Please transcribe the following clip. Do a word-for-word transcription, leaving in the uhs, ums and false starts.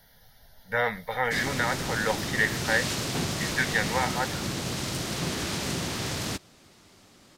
D'un brun jaunâtre lorsqu'il est frais, il devient noirâtre.